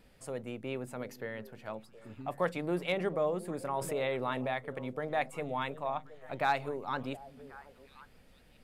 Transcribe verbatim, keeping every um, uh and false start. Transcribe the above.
So a D B with some experience, which helps. Mm-hmm. Of course, you lose Andrew Bose, who is an All C A A linebacker, but you bring back Tim Wineclaw, a guy who on defense